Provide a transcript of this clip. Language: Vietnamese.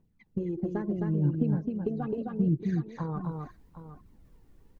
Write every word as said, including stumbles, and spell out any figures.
Thì thật ra thì khi mà khi mà kinh doanh kinh doanh thì